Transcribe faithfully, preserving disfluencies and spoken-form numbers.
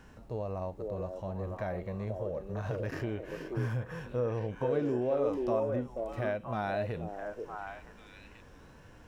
ตัวเรากับตัวละครยังไกลกันนี่โหดมากเลยคือเออผมก็ไม่รู้ว่าแบบตอนที่แคสมาเห็น